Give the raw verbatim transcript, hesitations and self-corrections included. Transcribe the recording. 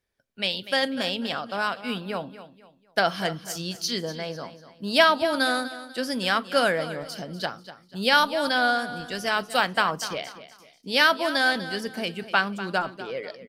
每分每秒都要运用的很极致的那种。你要不呢，就是你要个人有成长；你要不呢，你就是要赚到钱；你要不呢，你就是可以去帮助到别人。